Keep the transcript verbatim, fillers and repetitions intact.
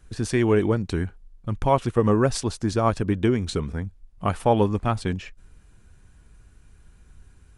to see where it went to, and partly from a restless desire to be doing something, I followed the passage.